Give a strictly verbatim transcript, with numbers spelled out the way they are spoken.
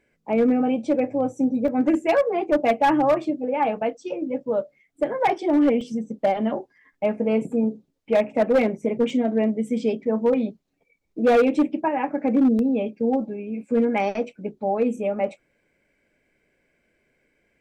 Aí o meu marido chegou e falou assim, o que, que aconteceu, né? Teu pé tá roxo. Eu falei, ah, eu bati. Ele falou, você não vai tirar um raio-x desse pé, não? Aí eu falei assim, pior que tá doendo. Se ele continuar doendo desse jeito, eu vou ir. E aí eu tive que parar com a academia e tudo. E fui no médico depois. E aí o médico